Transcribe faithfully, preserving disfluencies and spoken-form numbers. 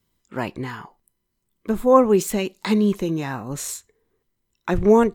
right now. Before we say anything else, I want